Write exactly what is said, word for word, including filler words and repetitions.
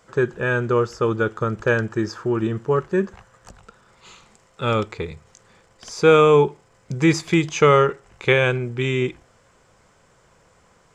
and also the content is fully imported. Okay, so this feature can be